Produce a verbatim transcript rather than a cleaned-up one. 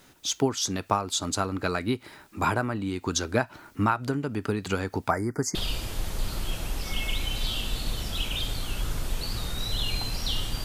sports Nepal सञ्चालनका लागि भाडामा लिएको जग्गा मापदण्ड विपरीत रहेको पाइएपछि